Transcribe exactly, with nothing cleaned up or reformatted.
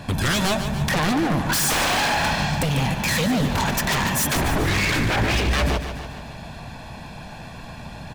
Und Werner? Canus, der Krimi-Podcast.